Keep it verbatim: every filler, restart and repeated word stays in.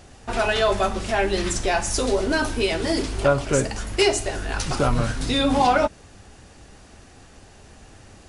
Han har jobbat på Karolinska Solna P M I. Det stämmer i alla fall. Du har